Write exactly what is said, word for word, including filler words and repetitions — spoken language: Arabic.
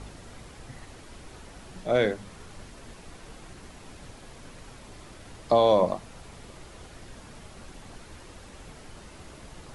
ايوه. اه.